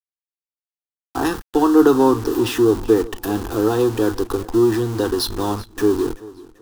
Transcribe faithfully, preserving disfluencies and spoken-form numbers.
I have pondered about the issue a bit and arrived at the conclusion that is non-trivial.